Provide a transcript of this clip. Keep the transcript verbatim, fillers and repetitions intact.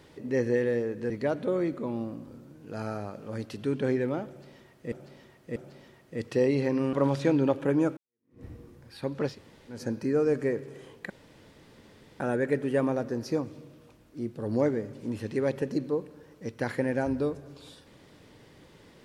Desde el sindicato y con la, los institutos y demás, eh, eh, estéis en una promoción de unos premios que son precisos, en el sentido de que cada vez que tú llamas la atención y promueves iniciativas de este tipo, estás generando